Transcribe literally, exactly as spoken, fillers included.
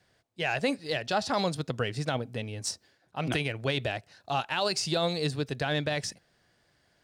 Yeah, I think, yeah, Josh Tomlin's with the Braves. He's not with the Indians. I'm no. thinking way back. Uh, Alex Young is with the Diamondbacks.